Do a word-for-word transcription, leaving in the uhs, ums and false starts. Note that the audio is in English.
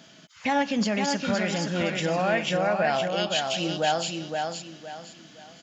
Pelican's early supporters included George Orwell, H G Wells,